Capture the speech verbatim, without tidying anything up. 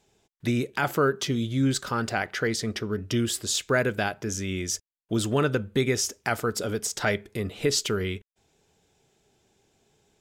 The effort to use contact tracing to reduce the spread of that disease was one of the biggest efforts of its type in history.